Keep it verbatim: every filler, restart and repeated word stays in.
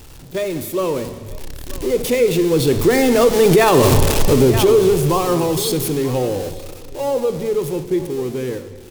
Pain flowing. The occasion was a grand opening gala of the Joseph Meyerhoff Symphony Hall. All the beautiful people were there.